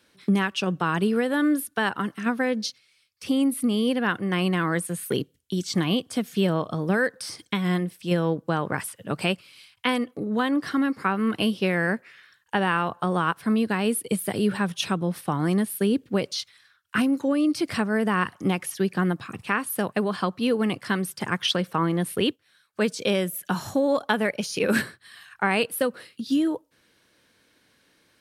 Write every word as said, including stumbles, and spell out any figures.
natural body rhythms, but on average, teens need about nine hours of sleep each night to feel alert and feel well rested, okay? And one common problem I hear about a lot from you guys is that you have trouble falling asleep, which I'm going to cover that next week on the podcast. So I will help you when it comes to actually falling asleep, which is a whole other issue. All right. So you